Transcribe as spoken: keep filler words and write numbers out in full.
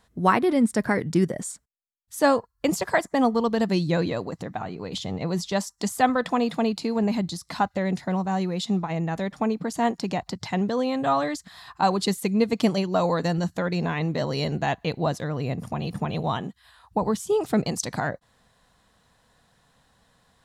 Why did Instacart do this? So Instacart's been a little bit of a yo-yo with their valuation. It was just December twenty twenty-two when they had just cut their internal valuation by another twenty percent to get to ten billion dollars, uh, which is significantly lower than the thirty-nine billion dollars that it was early in twenty twenty-one. What we're seeing from Instacart